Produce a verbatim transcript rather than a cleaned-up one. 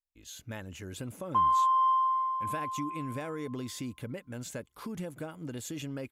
managers, and funds. In fact, you invariably see commitments that could have gotten the decision-maker